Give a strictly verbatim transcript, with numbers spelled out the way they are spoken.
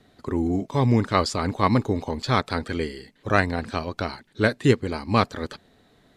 รู้ข้อมูลข่าวสารความมั่นคงของชาติทางทะเลรายงานข่าวอากาศและเทียบเวลามาตรฐาน